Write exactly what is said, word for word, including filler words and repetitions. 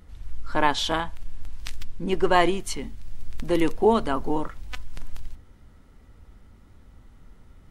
Хороша, не говорите, далеко до гор.